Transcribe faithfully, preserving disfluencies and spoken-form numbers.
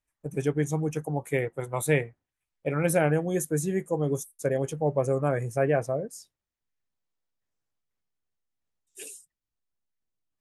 Entonces yo pienso mucho como que, pues no sé, en un escenario muy específico me gustaría mucho como pasar una vejez allá, ¿sabes?